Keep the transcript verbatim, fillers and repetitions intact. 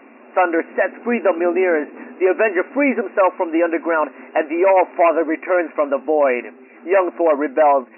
Thunder sets free the Mjolnirs. The Avenger frees himself from the underground, and the All-Father returns from the void. Young Thor rebels.